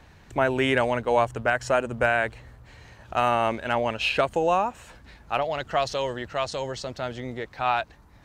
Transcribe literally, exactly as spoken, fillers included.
My lead, I want to go off the back side of the bag, um, and I want to shuffle off. I don't want to cross over. If you cross over, sometimes you can get caught